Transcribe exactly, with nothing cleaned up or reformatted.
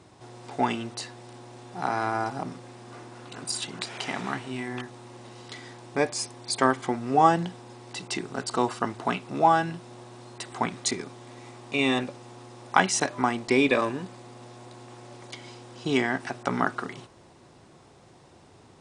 point, um, let's change the camera here. Let's start from one to two. Let's go from point one to point two. And I set my datum here at the Mercury.